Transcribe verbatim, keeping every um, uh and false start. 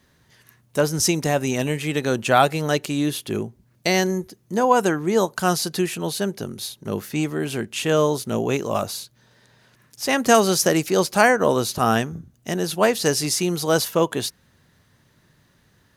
doesn't seem to have the energy to go jogging like he used to, and no other real constitutional symptoms, no fevers or chills, no weight loss. Sam tells us that he feels tired all this time, and his wife says he seems less focused.